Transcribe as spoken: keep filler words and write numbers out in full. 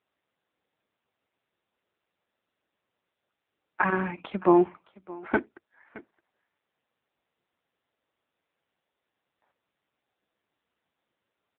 Ah, que bom, que bom.